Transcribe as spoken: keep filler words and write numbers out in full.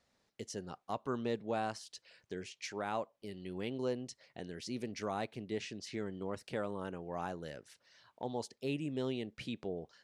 It's in the upper Midwest. There's drought in New England, and there's even dry conditions here in North Carolina where I live. Almost eighty million people